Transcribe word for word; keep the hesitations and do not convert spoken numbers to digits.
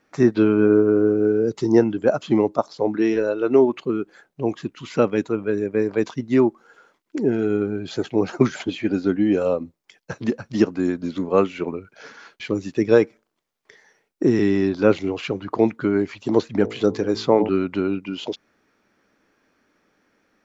de athénienne ne devait absolument pas ressembler à la nôtre, donc c'est, tout ça va être, va, va, va être idiot. Euh, c'est à ce moment-là où je me suis résolu à, à lire des, des ouvrages sur, le, sur la cité grecque. Et là, je me suis rendu compte que effectivement, c'est bien plus intéressant de, de, de s'en